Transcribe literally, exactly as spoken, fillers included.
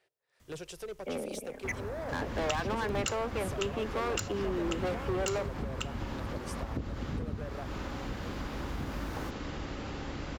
Le associazioni pacifiste eh, chiedono apegarnos al método científico y decirlo.